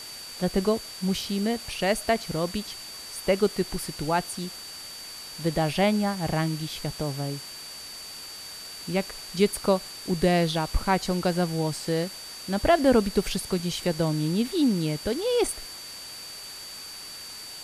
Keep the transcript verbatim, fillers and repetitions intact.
Dlatego musimy przestać robić z tego typu sytuacji wydarzenia rangi światowej. Jak dziecko uderza, pcha, ciąga za włosy, naprawdę robi to wszystko nieświadomie, niewinnie. To nie jest